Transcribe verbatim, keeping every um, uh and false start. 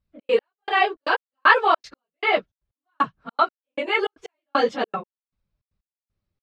डेरा पर आबि कऽ कार वॉश कऽ देब? वाह, हम एहने लोक चाहि रहल छलहुँ।